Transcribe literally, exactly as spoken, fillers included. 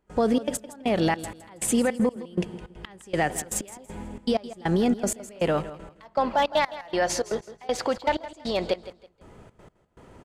podría exponerlas al ciberbullying, ansiedad social y aislamiento severo. Acompaña a Radio Azul a escuchar la siguiente